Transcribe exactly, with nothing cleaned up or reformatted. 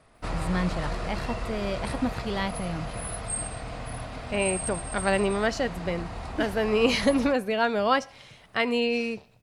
הזמן שלך. איך את, איך את מתחילה את היום שלך? טוב, אבל אני ממש אעצבן. אז אני, אני מסבירה מראש. אני